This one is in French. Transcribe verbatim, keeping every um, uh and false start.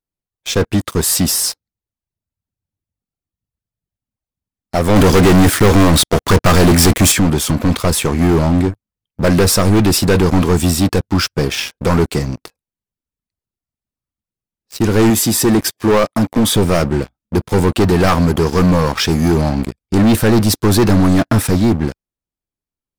Chapitre six. Avant de regagner Florence pour préparer l'exécution de son contrat sur Yuang, Baldassario décida de rendre visite à Pushpesh, dans le Kent. S'il réussissait l'exploit inconcevable de provoquer des larmes de remords chez Yuang, il lui fallait disposer d'un moyen infaillible,